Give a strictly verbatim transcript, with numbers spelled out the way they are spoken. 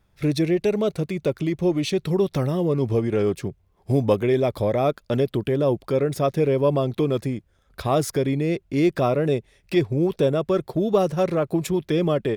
રેફ્રિજરેટરમાં થતી તકલીફો વિશે થોડો તણાવ અનુભવી રહ્યો છું. હું બગડેલા ખોરાક અને તૂટેલા ઉપકરણ સાથે રહેવા માંગતો નથી, ખાસ કરીને એ કારણે કે હું તેના પર ખૂબ આધાર રાખું છું તે માટે.